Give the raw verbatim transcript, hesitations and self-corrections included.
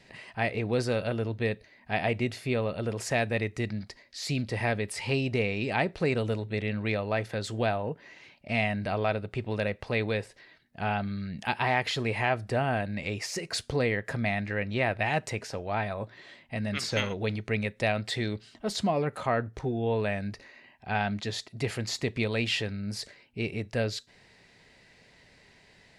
I, it was a, a little bit, I, I did feel a little sad that it didn't seem to have its heyday. I played a little bit in real life as well, and a lot of the people that I play with, um, I, I actually have done a six-player Commander, and yeah, that takes a while. And then so when you bring it down to a smaller card pool and um, just different stipulations, it, it does